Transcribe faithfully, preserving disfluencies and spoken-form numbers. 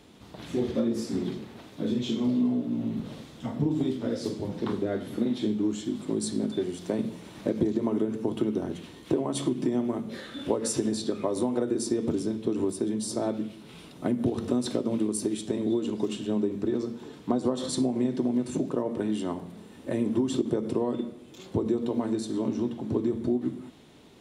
fortalecido. A gente não, não, não aproveitar essa oportunidade frente à indústria e o conhecimento que a gente tem é perder uma grande oportunidade. Então, eu acho que o tema pode ser nesse diapasão. Agradecer a presença de todos vocês. A gente sabe a importância que cada um de vocês tem hoje no cotidiano da empresa, mas eu acho que esse momento é um momento fulcral para a região. É a indústria do petróleo poder tomar decisões junto com o poder público